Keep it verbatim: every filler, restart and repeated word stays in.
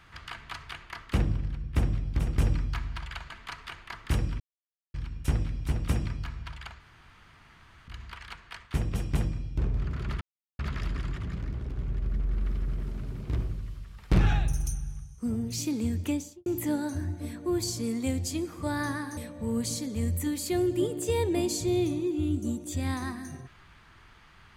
五十六个星座，五十六枝花，五十六族兄弟姐妹是一家。